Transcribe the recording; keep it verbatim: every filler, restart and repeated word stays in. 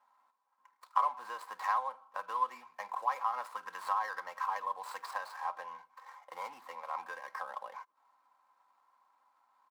I don't possess the talent, ability, and quite honestly the desire to make high-level success happen in anything that I'm good at currently.